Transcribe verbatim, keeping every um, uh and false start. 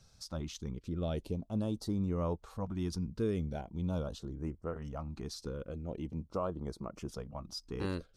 stage thing, if you like. And an eighteen-year-old probably isn't doing that. We know, actually, the very youngest are, are not even driving as much as they once did. Mm.